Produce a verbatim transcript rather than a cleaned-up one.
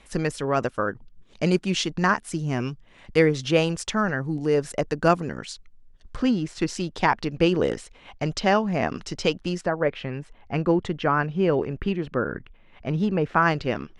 to Mister Rutherford. And if you should not see him, there is James Turner, who lives at the governor's. Please to see Captain Bayliss and tell him to take these directions and go to John Hill in Petersburg, and he may find him.